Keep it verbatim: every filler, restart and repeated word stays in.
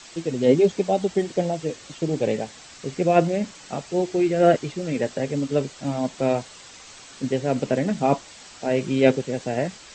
ये चली जाएगी, उसके बाद तो प्रिंट करना से शुरू करेगा। इसके बाद में आपको कोई ज़्यादा इशू नहीं रहता है कि मतलब आपका जैसा आप बता रहे हैं ना हाफ आएगी या कुछ ऐसा है,